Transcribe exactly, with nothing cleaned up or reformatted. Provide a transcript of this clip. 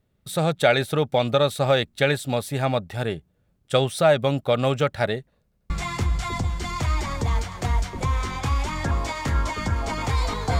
ପନ୍ଦରଶହ ଚାଳିଶ ରୁ ପନ୍ଦରଶହ ଏକଚାଳିଶ ମସିହା ମଧ୍ୟରେ ଚୌସା ଏବଂ କନୌଜଠାରେ